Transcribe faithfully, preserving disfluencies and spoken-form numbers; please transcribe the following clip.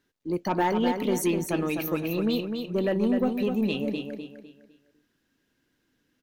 Le tabelle presentano i fonemi della lingua piedi neri.